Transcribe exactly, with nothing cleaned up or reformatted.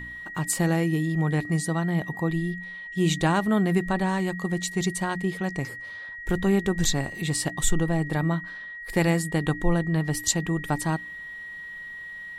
a celé její modernizované okolí již dávno nevypadá jako ve čtyřicátých letech, proto je dobře, že se osudové drama, které zde dopoledne ve středu dvacátého